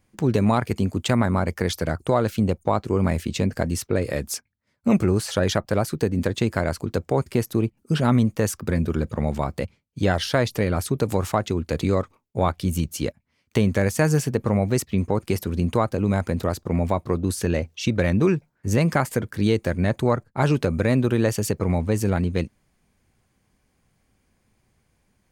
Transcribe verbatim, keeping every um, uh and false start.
de marketing cu cea mai mare creștere actuală fiind de patru ori mai eficient ca display ads. În plus, șaizeci și șapte la sută dintre cei care ascultă podcasturi își amintesc brandurile promovate, iar șaizeci și trei la sută vor face ulterior o achiziție. Te interesează să te promovezi prin podcasturi din toată lumea pentru a-ți promova produsele și brandul? Zencastr Creator Network ajută brandurile să se promoveze la nivel